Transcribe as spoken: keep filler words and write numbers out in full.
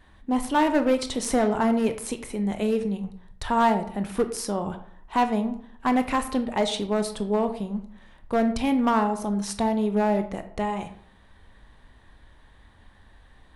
Maslova reached her cell only at six in the evening, tired and footsore, having, unaccustomed as she was to walking, gone ten miles on the stony road that day.